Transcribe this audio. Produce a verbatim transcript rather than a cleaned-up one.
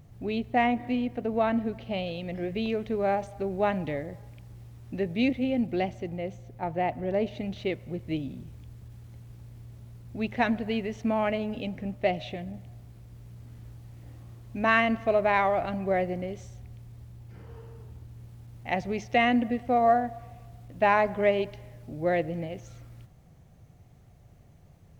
We thank thee for the one who came and revealed to us the wonder, the beauty and blessedness of that relationship with thee. We come to thee this morning in confession, mindful of our unworthiness, as we stand before thy great worthiness.